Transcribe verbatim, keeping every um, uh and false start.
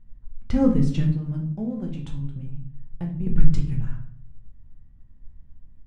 Tell this gentleman all that you told me, and be particular.